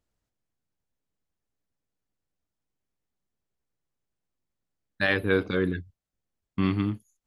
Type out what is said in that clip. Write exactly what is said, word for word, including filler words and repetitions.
Evet evet öyle. Hı hı.